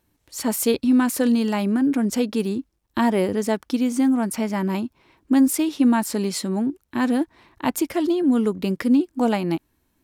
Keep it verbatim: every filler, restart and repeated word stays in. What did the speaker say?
सासे हिमाचलनि लाइमोन रनसायगिरि आरो रोजाबगिरिजों रनसायजानाय मोनसे हिमाचली सुबुं आरो आथिखालनि मुलुग देंखोनि गलायनाय।